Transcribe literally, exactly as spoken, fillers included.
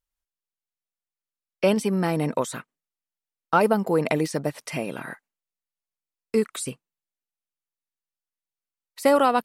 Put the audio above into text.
Ensimmäinen osa. Aivan kuin Elizabeth Taylor. Yksi. Seuraavaksi